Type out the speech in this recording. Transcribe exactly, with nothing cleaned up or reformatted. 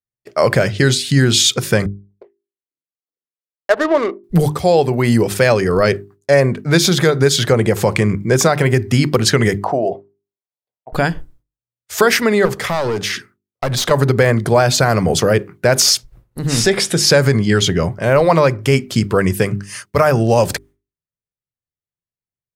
Okay, here's here's a thing. Everyone will call the Wii U a failure, right? And this is gonna this is gonna get fucking. It's not gonna get deep, but it's gonna get cool. Okay. Freshman year of college, I discovered the band Glass Animals. Right, that's mm-hmm. six to seven years ago, and I don't want to like gatekeep or anything, but I loved.